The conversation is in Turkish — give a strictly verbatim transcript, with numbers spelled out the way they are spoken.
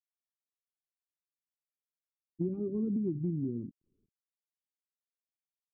Yani olabilir, bilmiyorum.